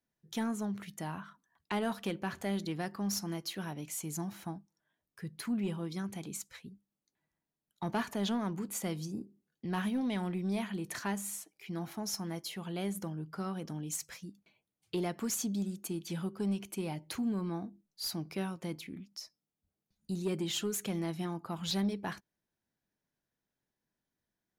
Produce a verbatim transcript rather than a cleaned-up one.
quinze ans plus tard, alors qu'elle partage des vacances en nature avec ses enfants, que tout lui revient à l'esprit. En partageant un bout de sa vie, Marion met en lumière les traces qu'une enfance en nature laisse dans le corps et dans l'esprit, et la possibilité d'y reconnecter à tout moment son cœur d'adulte. Il y a des choses qu'elle n'avait encore jamais partagées.